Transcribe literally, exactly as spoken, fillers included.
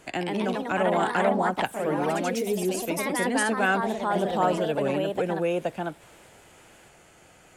And, and you know, I don't want I don't want that for you. I want you to use Facebook and Instagram in a positive way, in a way that kind of